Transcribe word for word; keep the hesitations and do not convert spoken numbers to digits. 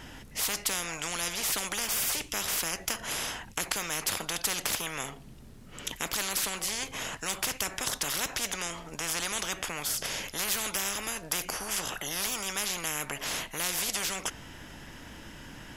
Cet homme dont la vie semblait si parfaite à commettre de tels crimes. Après l'incendie, l'enquête apporte rapidement des éléments de réponse. Les gendarmes découvrent l'inimaginable, la vie de Jean-Claude.